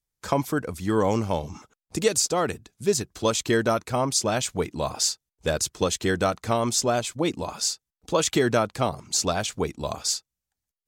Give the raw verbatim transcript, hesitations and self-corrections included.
comfort of your own home. To get started, visit plushcare.com slash weight loss. That's plushcare.com slash weight loss. plushcare.com slash weight loss.